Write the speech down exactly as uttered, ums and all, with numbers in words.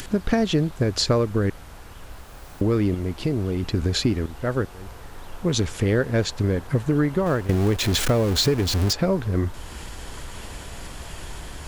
The pageant that celebrated William McKinley to the seat of government was a fair estimate of the regard in which his fellow citizens held him.